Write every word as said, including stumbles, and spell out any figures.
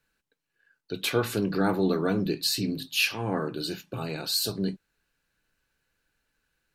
The turf and gravel around it seemed charred as if by a sudden